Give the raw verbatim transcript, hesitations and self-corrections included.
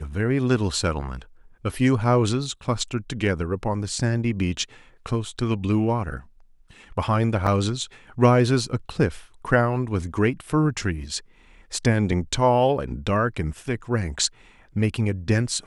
A very little settlement, a few houses clustered together upon the sandy beach close to the blue water. Behind the houses rises a cliff crowned with great fir trees, standing tall and dark in thick ranks, making a dense